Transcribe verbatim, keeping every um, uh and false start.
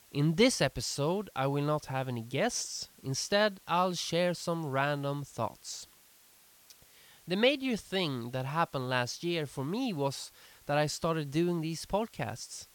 In this episode, I will not have any guests. Instead, I'll share some random thoughts. The major thing that happened last year for me was that I started doing these podcasts.